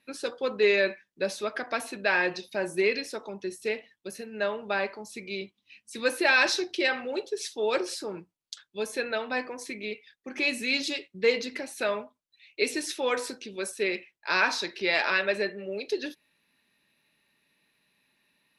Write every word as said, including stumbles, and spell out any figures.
do seu poder, da sua capacidade de fazer isso acontecer, você não vai conseguir. Se você acha que é muito esforço, você não vai conseguir, porque exige dedicação. Esse esforço que você acha que é, ah, mas é muito difícil.